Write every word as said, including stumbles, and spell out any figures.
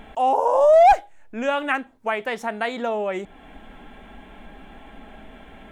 โอ้ยเรื่องนั้นไว้ใจฉันได้เลย